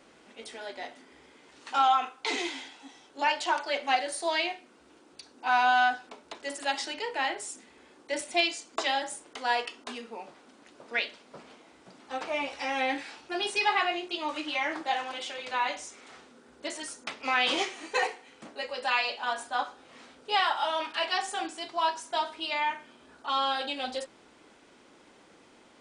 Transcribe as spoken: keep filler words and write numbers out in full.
It's really good. Um, light chocolate Vitasoy. Uh, this is actually good, guys. This tastes just like Yoo-hoo. Great. Okay, and let me see if I have anything over here that I want to show you guys. This is my liquid diet uh, stuff. Yeah, um, I got some Ziploc stuff here. Uh, you know, just